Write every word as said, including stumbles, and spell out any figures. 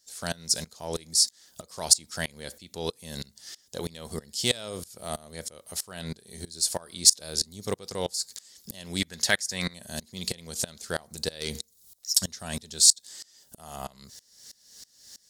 friends and colleagues across Ukraine. We have people in that we know who are in Kiev. Uh, we have a, a friend who's as far east as Dnipropetrovsk, and we've been texting and communicating with them throughout the day and trying to just um,